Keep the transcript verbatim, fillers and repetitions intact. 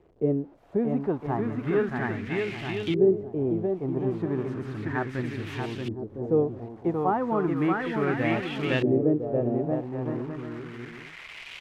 in physical in, time, in real time, real time, even even in the receiver system happens. happens. So if so, I want to make sure that that event that event